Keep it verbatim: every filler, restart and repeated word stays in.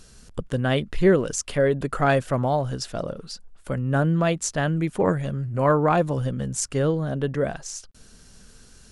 But the knight peerless carried the cry from all his fellows, for none might stand before him nor rival him in skill and address.